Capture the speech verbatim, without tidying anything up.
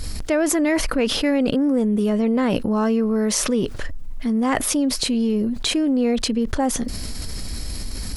There was an earthquake here in England the other night while you were asleep, and that seems to you too near to be pleasant.